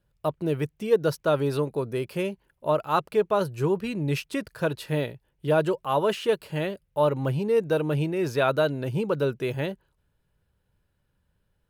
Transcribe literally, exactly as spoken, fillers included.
अपने वित्तीय दस्तावेज़ों को देखें और आपके पास जो भी निश्चित खर्च हैं या जो आवश्यक हैं और महीने दर महीने ज़्यादा नहीं बदलते हैं,